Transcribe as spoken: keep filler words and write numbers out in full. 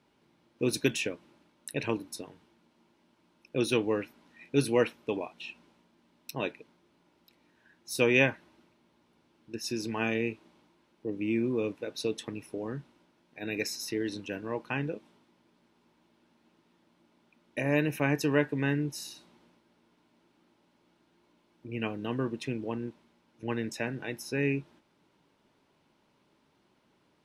It was a good show. It held its own. It was a worth. It was worth the watch. I like it. So yeah, this is my review of episode twenty-four, and I guess the series in general, kind of. And if I had to recommend, you know, a number between one, one and ten, I'd say